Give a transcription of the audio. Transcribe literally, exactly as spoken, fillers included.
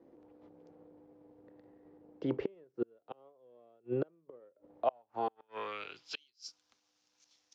depends on a number of these.